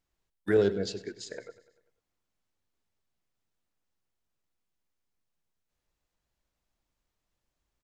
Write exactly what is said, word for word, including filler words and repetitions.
Really miss a good salmon.